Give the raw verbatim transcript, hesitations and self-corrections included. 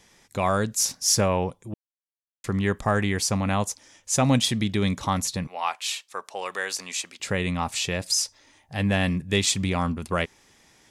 guards. So from your party or someone else, someone should be doing constant watch for polar bears, and you should be trading off shifts. And then they should be armed with rifles.